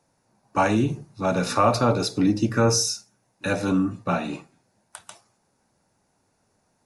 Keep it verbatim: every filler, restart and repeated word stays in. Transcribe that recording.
Bai war der Vater des Politikers Evan Bai.